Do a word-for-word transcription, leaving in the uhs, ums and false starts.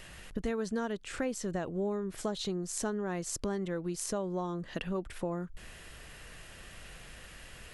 but there was not a trace of that warm, flushing sunrise splendor we so long had hoped for.